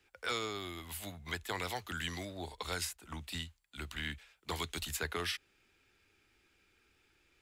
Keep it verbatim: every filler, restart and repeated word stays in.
Euh, vous mettez en avant que l'humour reste l'outil le plus dans votre petite sacoche.